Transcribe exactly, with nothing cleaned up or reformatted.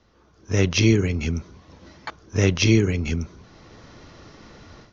They're jeering him. They're jeering him.